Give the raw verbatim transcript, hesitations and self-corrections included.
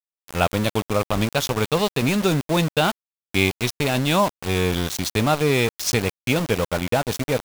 la Peña Cultural Flamenca, sobre todo teniendo en cuenta que este año el sistema de selección de localidades y de